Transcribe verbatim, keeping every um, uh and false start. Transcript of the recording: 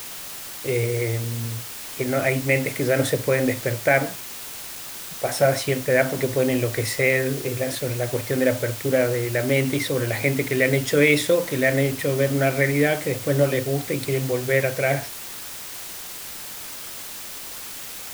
eh, que no, hay mentes que ya no se pueden despertar pasada cierta edad porque pueden enloquecer eh, la- sobre la cuestión de la apertura de la mente y sobre la gente que le han hecho eso, que le han hecho ver una realidad que después no les gusta y quieren volver atrás.